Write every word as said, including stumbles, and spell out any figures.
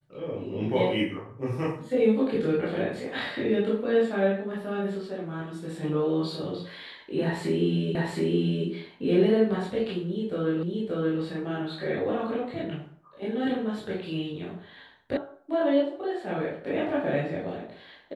Oh, un Y ya, poquito. sí, un poquito de preferencia. Ya tú puedes saber cómo estaban esos hermanos de celosos y así. Y él era el más pequeñito de los hermanos, creo. Bueno, creo que no. Él no era el más pequeño. Bueno, ya tú puedes saber. Tenía preferencia con él.